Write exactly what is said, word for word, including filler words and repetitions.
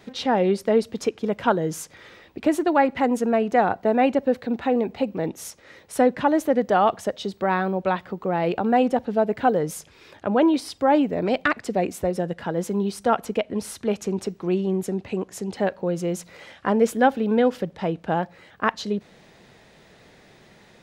chose those particular colours. Because of the way pens are made up, they're made up of component pigments. So colours that are dark, such as brown or black or grey, are made up of other colours. And when you spray them, it activates those other colours and you start to get them split into greens and pinks and turquoises. And this lovely Milford paper actually